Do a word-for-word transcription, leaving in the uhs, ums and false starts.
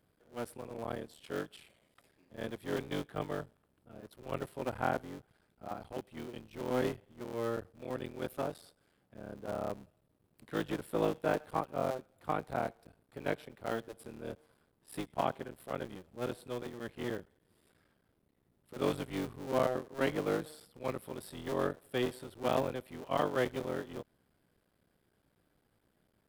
West London Alliance Church. And if you're a newcomer, uh, it's wonderful to have you. Uh, I hope you enjoy your morning with us. And um, encourage you to fill out that con- uh, contact connection card that's in the seat pocket in front of you. Let us know that you were here. For those of you who are regulars, it's wonderful to see your face as well. And if you are regular, you'll